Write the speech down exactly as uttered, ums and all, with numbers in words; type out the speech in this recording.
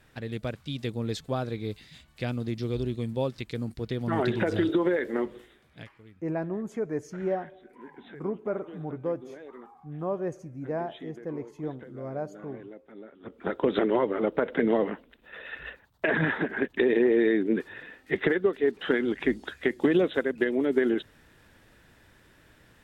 le partite con le squadre che, che hanno dei giocatori coinvolti e che non potevano no, utilizzare. No, è stato il governo. Ecco, el anuncio decía, Rupert Murdoch no decidirá esta elección, lo harás tú. La, la, la, la cosa nuova, la parte nuova. E, e credo che, che, che quella sarebbe una delle